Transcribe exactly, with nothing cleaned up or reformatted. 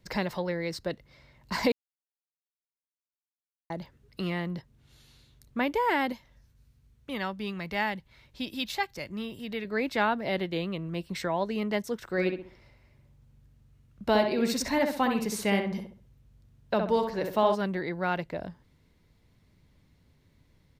It's kind of hilarious, but I and my dad, you know, being my dad, he, he checked it, and he, he did a great job editing and making sure all the indents looked great. But, but it was just kind of funny to send a book that falls under erotica